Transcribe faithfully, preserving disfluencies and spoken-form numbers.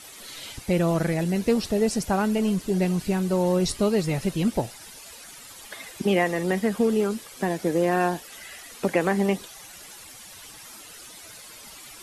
Pero realmente ustedes estaban denunciando esto desde hace tiempo. Mira, en el mes de junio, para que veas, porque además en esto